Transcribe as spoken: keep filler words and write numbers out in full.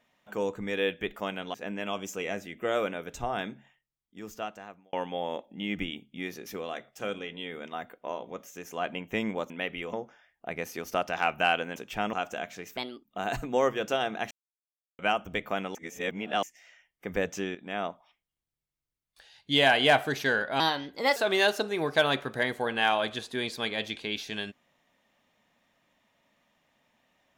core committed Bitcoin and and then obviously as you grow and over time, you'll start to have more and more newbie users who are like totally new and like, oh, what's this Lightning thing? What maybe you'll, I guess you'll start to have that, and then the channel have to actually spend uh, more of your time actually about the Bitcoin and legacy compared to now. Yeah, yeah, for sure. Um, and that's, I mean, that's something we're kind of like preparing for now, like just doing some like education and